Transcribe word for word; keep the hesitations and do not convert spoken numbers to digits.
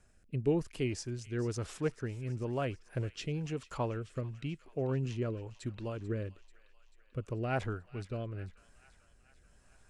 In both cases, there was a flickering in the light and a change of color from deep orange-yellow to blood red, but the latter was dominant.